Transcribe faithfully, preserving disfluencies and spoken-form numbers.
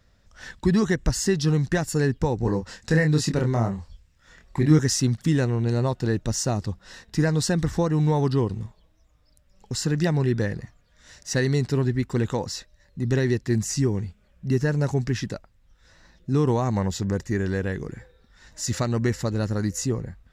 quei due che passeggiano in piazza del popolo, tenendosi per mano, quei due che si infilano nella notte del passato, tirando sempre fuori un nuovo giorno. Osserviamoli bene, si alimentano di piccole cose, di brevi attenzioni, di eterna complicità. Loro amano sovvertire le regole, si fanno beffa della tradizione,